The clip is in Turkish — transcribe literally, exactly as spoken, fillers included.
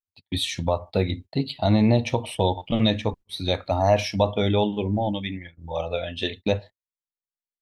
Biz Şubat'ta gittik. Hani ne çok soğuktu ne çok sıcaktı. Her Şubat öyle olur mu onu bilmiyorum bu arada öncelikle.